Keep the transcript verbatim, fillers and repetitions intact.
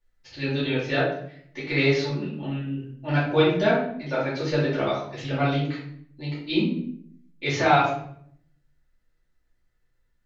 estudiando en universidad, te crees un- un- una cuenta en la red social de trabajo que se llama Link, LinkedIn. Esa